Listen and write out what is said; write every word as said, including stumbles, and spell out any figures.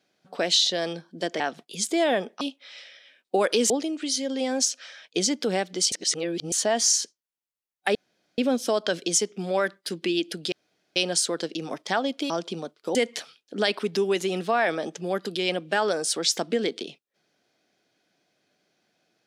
question that I have, is there an or is it all in resilience? Is it to have this success? I even thought of, is it more to be to gain a sort of immortality, ultimate goal? Is it like we do with the environment, more to gain a balance or stability?